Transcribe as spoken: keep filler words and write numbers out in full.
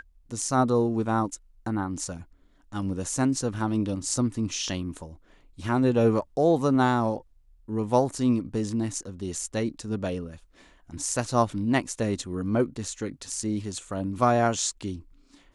the saddle without an answer, and with a sense of having done something shameful. He handed over all the now revolting business of the estate to the bailiff, and set off next day to a remote district to see his friend Vyazovsky,